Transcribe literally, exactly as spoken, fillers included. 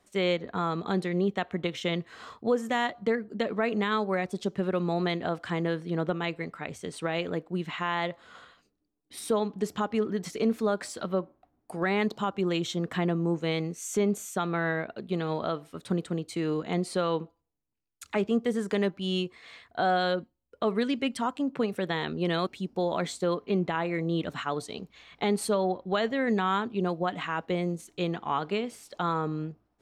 um, underneath that prediction was that there that right now we're at such a pivotal moment of kind of, you know, the migrant crisis, right? Like we've had so this popul this influx of a grand population kind of move in since summer, you know, of, of twenty twenty-two. And so I think this is going to be a a really big talking point for them. You know, people are still in dire need of housing. And so whether or not, you know, what happens in August, um,